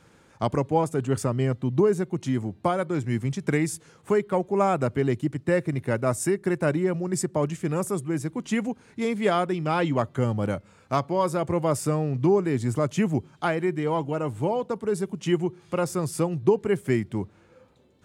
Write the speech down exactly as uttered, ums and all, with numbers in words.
A proposta de orçamento do Executivo para dois mil e vinte e três foi calculada pela equipe técnica da Secretaria Municipal de Finanças do Executivo e enviada em maio à Câmara. Após a aprovação do Legislativo, a L D O agora volta para o Executivo para a sanção do prefeito.